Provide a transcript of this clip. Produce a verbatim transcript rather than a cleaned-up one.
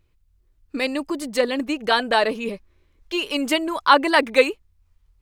ਮੈਨੂੰ ਕੁੱਝ ਜਲਣ ਦੀ ਗੰਧ ਆ ਰਹੀ ਹੈ। ਕੀ ਇੰਜਣ ਨੂੰ ਅੱਗ ਲੱਗ ਗਈ?